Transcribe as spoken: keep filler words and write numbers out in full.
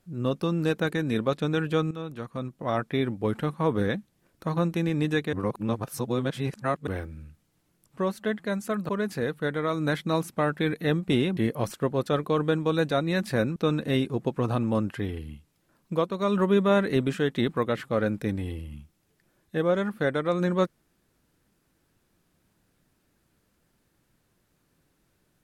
নতুন নেতাকে নির্বাচনের জন্য যখন পার্টির বৈঠক হবে তখন তিনি নিজেকে রত্নবাসী রাখবেন। প্রোস্টেট ক্যান্সার ধরেছে ফেডারাল ন্যাশনালস পার্টির এমপি অস্ত্রোপচার করবেন বলে জানিয়েছেন এই উপপ্রধানমন্ত্রী। গতকাল রবিবার এই বিষয়টি প্রকাশ করেন তিনি। এবারের ফেডারাল নির্বাচন